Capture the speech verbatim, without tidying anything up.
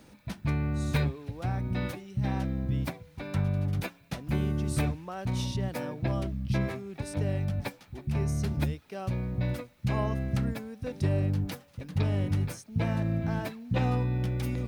so I can be happy. I need you so much and I want you to stay. We'll kiss and make up all through the day, and when it's not, I know you